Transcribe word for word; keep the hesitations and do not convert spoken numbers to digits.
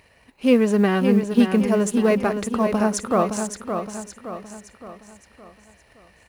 Here is a man, and he can tell us the way back to Copperhouse Cross.